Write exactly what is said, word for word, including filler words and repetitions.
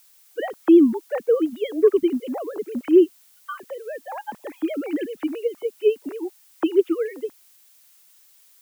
ప్రతి ముక్కతో ఎందుకు తింటున్నామనిపించి ఆ తర్వాత అసహ్యమైన రుచి మిగిల్చే కేక్ ను తిని చూడండి.